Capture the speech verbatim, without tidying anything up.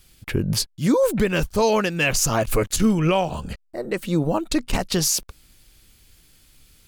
You've been a thorn in their side for too long, and if you want to catch a sp-